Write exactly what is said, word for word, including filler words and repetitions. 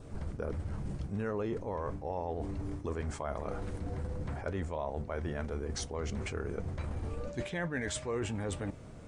that nearly or all living phyla had evolved by the end of the explosion period. The Cambrian explosion has been